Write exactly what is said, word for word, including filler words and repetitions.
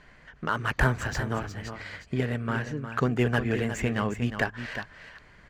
matanzas enormes y además con de una violencia inaudita.